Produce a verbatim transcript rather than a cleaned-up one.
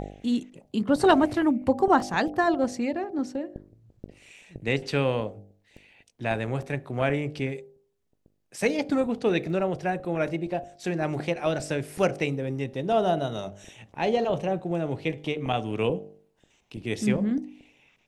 Y incluso la muestran un poco más alta, algo así era, no sé. De hecho, la demuestran como alguien que... ¿Sabes? Esto me gustó de que no la mostraran como la típica, soy una mujer, ahora soy fuerte e independiente. No, no, no, no. A ella la mostraron como una mujer que maduró, que creció, Ujú.